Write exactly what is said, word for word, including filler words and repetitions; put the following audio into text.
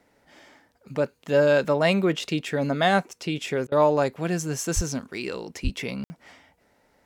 But the, the language teacher and the math teacher, they're all like, what is this? This isn't real teaching.